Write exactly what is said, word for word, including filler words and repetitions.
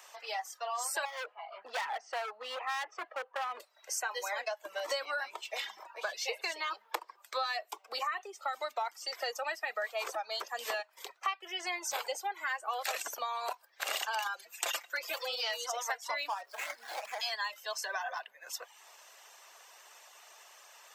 Yes, but all of so, them okay. Yeah, so we had to put them somewhere. This one got the most they were, but she's good now. But we had these cardboard boxes because it's almost my birthday, so I made tons of packages in. So this one has all of the small, um, frequently yes, used accessories. And I feel so bad about doing this one.